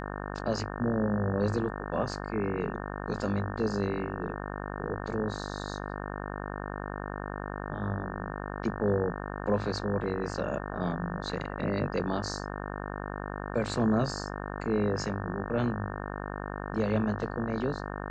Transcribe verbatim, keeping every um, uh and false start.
así como es de los papás que pues también desde otros am, tipo profesores, a- a, no sé, eh, demás personas que se involucran diariamente con ellos